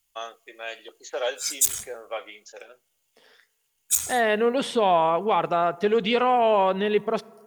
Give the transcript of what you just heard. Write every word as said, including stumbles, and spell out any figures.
anche meglio. Chi sarà il team che va a vincere? Eh, non lo so, guarda, te lo dirò nelle prossime